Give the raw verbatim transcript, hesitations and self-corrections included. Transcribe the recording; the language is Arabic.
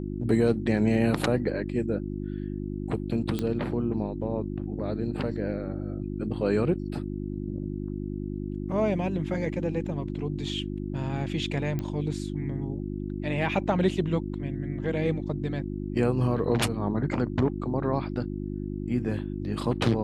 بجد يعني هي فجأة كده كنت انتوا زي الفل مع بعض وبعدين فجأة اتغيرت؟ اه يا معلم، فجأة كده لقيتها ما بتردش، ما فيش كلام خالص م... يعني هي حتى عملت لي بلوك من من غير اي مقدمات. يا نهار أبيض، عملت لك بلوك مرة واحدة؟ ايه ده؟ دي خطوة